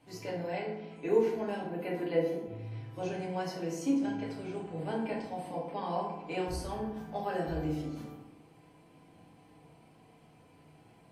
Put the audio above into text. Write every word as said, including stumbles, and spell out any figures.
Jusqu'à Noël et offrons-leur le cadeau de la vie. Rejoignez-moi sur le site vingt-quatre jours pour vingt-quatre enfants point org et ensemble, on relèvera le défi.